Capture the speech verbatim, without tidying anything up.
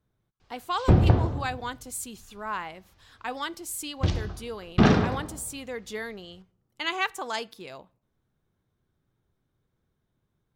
I follow people who I want to see thrive. I want to see what they're doing. I want to see their journey. And I have to like you.